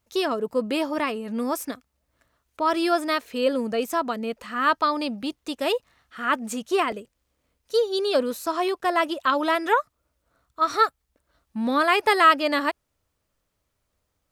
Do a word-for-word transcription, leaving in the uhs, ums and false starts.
केहरूको बेहोरा हेर्नुहोस् न। परियोजना फेल हुँदैछ भन्ने थाहा पाउने बित्तिकै हात झिकिहाले। के यिनीहरू सहयोगका लागि आउलान् र? अहँ, मलाई त लागेन है।